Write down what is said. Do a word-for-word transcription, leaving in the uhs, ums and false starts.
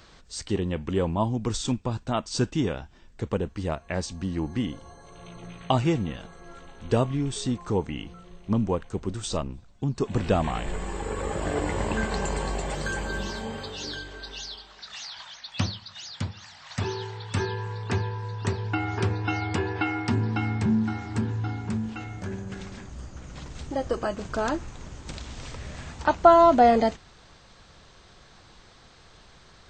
sekiranya beliau mahu bersumpah taat setia kepada pihak S B U B. Akhirnya, W C Kobe membuat keputusan untuk berdamai. Datuk Paduka, apa bayan Datuk?